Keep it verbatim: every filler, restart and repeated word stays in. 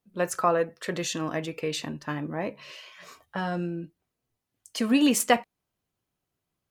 let's call it traditional education time, right? Um, to really step